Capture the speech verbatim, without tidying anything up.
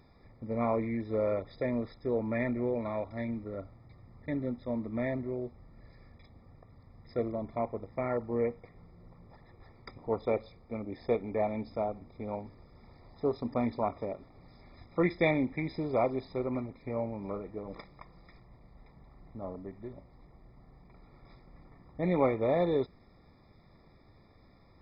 And then I'll use a stainless steel mandrel, and I'll hang the pendants on the mandrel, set it on top of the fire brick. Of course, that's going to be setting down inside the kiln. So some things like that. Freestanding pieces, I just set them in the kiln and let it go. Not a big deal. Anyway, that is